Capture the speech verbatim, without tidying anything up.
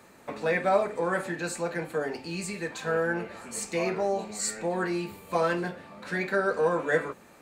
play about, or if you're just looking for an easy to turn, stable, sporty, fun creeker or river.